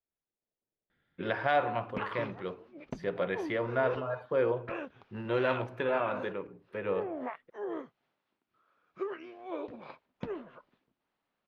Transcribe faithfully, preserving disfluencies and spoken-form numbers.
Las armas, por ejemplo, si aparecía un arma de fuego, no la mostraban, te lo- pero